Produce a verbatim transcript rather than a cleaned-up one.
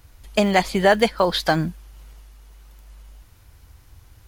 En la ciudad de Houston.